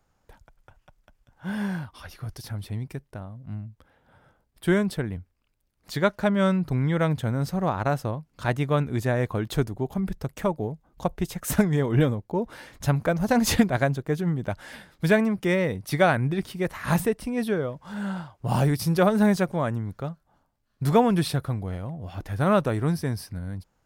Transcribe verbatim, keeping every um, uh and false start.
아, 이것도 참 재밌겠다. 음. 조현철님, 지각하면 동료랑 저는 서로 알아서 가디건 의자에 걸쳐두고 컴퓨터 켜고 커피 책상 위에 올려놓고 잠깐 화장실 나간 척 해줍니다. 부장님께 지각 안 들키게 다 세팅해줘요. 와, 이거 진짜 환상의 짝꿍 아닙니까? 누가 먼저 시작한 거예요? 와, 대단하다. 이런 센스는.